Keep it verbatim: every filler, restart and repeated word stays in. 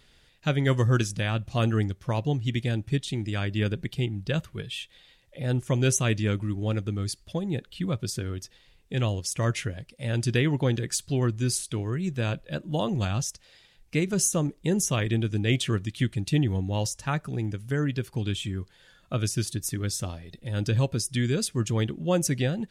Having overheard his dad pondering the problem, he began pitching the idea that became Death Wish, and from this idea grew one of the most poignant Q episodes in all of Star Trek. And today we're going to explore this story that, at long last, gave us some insight into the nature of the Q continuum whilst tackling the very difficult issue of assisted suicide. And to help us do this, we're joined once again